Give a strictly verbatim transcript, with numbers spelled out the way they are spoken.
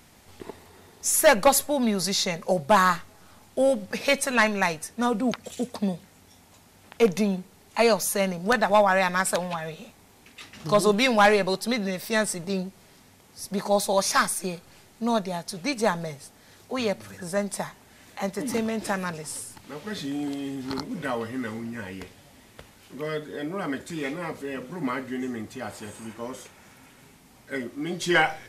say gospel musician or bar or hate limelight now do uknu edin ayo surname whether wa worry and answer won worry because obi worry about me the fiance din because or chance here no they are to D J Amez o ye presenter entertainment analyst na question you da wo he na unya ye God and no am tell you na for bro ma adwene me nti ase because eh minchia